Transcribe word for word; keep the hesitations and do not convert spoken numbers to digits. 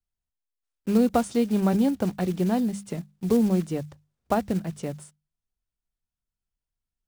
Ну и последним моментом оригинальности был мой дед, папин отец.